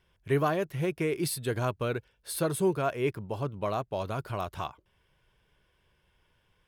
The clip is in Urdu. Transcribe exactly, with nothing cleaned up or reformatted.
روایت ہے کہ اس جگہ پر سرسوں کا ایک بہت بڑا پودا کھڑا تھا۔